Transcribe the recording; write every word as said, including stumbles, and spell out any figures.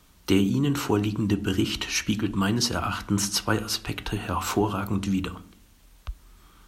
Der Ihnen vorliegende Bericht spiegelt meines Erachtens zwei Aspekte hervorragend wider.